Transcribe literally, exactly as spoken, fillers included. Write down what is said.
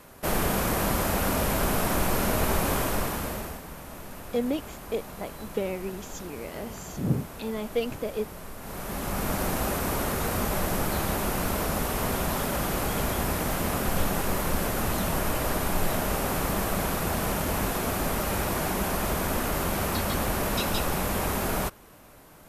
it makes it like very serious, and I think that it